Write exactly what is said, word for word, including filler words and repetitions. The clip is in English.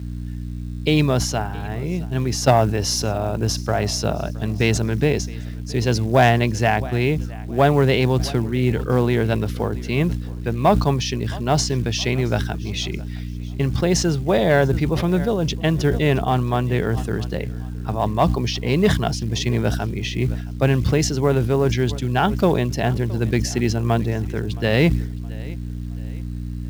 Amosai, and we saw this uh, this Bryce uh, in Beis Amud Beis. So he says, when exactly? When were they able to read earlier than the fourteenth? In places where the people from the village enter in on Monday or Thursday. But in places where the villagers do not go in to enter into the big cities on Monday and Thursday,